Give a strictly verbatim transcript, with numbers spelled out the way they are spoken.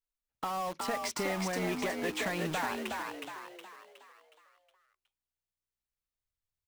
I'll text him when we get the train back.